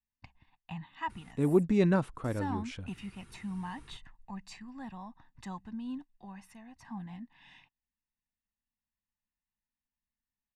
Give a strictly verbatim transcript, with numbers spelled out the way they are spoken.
and happiness. It would be enough, cried so, Alyosha. If you get too much or too little dopamine or serotonin,